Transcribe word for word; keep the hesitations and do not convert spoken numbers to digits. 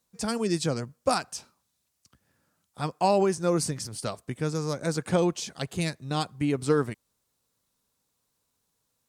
time with each other. But I'm always noticing some stuff because as a, as a coach, I can't not be observing.